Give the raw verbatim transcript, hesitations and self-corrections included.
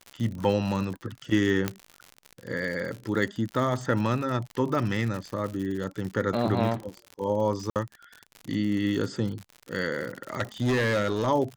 Que bom, mano, porque é, por aqui tá a semana toda amena, sabe? A temperatura muito Aham. gostosa e assim, é, aqui é Lau